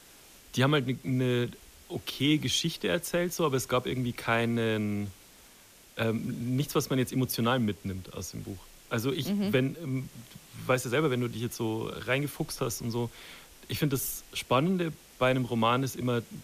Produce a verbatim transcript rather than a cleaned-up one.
die haben halt eine, eine okay Geschichte erzählt, so, aber es gab irgendwie keinen, ähm, nichts, was man jetzt emotional mitnimmt aus dem Buch. Also ich, mhm. wenn, ähm, du weißt ja selber, wenn du dich jetzt so reingefuchst hast und so, ich finde das Spannende bei einem Roman ist immer